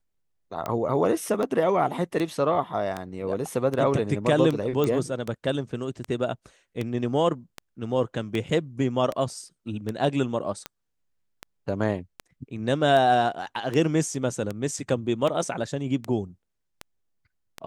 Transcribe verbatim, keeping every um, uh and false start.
لا، هو هو لسه بدري قوي على الحته دي بصراحه، يعني هو لا، لسه بدري قوي انت لان نيمار برضه بتتكلم، لعيب بص بص، جامد. انا بتكلم في نقطة ايه بقى، ان نيمار نيمار كان بيحب يمرقص من اجل المرقصة. تمام. انما غير ميسي مثلا، ميسي كان بيمرقص علشان يجيب جون.